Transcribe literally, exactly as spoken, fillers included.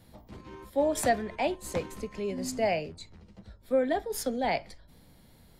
four seven eight six to clear the stage. For a level select,